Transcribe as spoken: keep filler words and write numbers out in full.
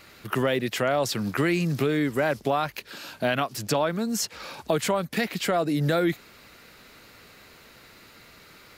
Graded trails from green, blue, red, black, and up to diamonds. I'll try and pick a trail that you know